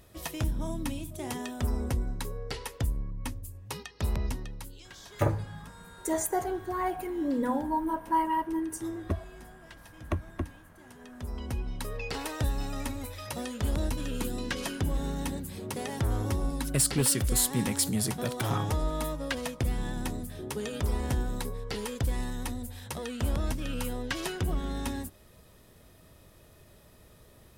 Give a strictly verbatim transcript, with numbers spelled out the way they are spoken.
Does that imply I can no longer play badminton? Exclusive to spin x music dot com.